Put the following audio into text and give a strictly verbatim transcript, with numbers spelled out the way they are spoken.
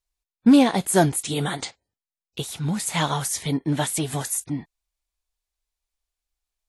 Mehr als sonst jemand. Ich muss herausfinden, was sie wussten.